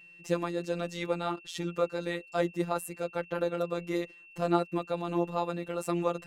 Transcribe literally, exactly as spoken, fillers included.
ಮಧ್ಯಮಯ ಜನಜೀವನ, ಶಿಲ್ಪಕಲೆ, ಐತಿಹಾಸಿಕ ಕಟ್ಟಡಗಳ ಬಗ್ಗೆ ಧನಾತ್ಮಕ ಮನೋಭಾವನೆಗಳ ಸಂವರ್ಧನೆ.